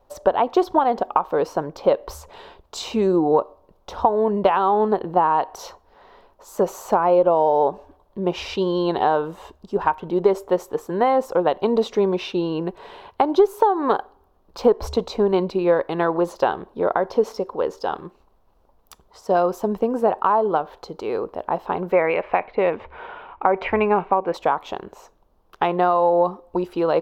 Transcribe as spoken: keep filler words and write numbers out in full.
but I just wanted to offer some tips to tone down that societal machine of you have to do this, this, this, and this, or that industry machine, and just some tips to tune into your inner wisdom, your artistic wisdom. So some things that I love to do that I find very effective are turning off all distractions. I know we feel like